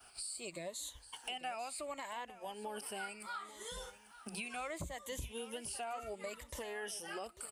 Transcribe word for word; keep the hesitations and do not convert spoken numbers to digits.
See you guys. And I also want to add one more thing. You notice that this movement style will make players look